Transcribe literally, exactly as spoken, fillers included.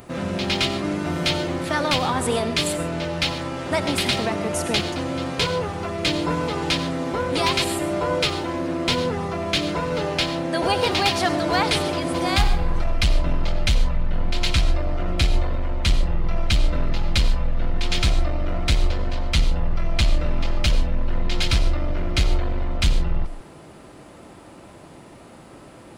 Fellow Aussians, let me set the record straight. Yes, the Wicked Witch of the West is dead.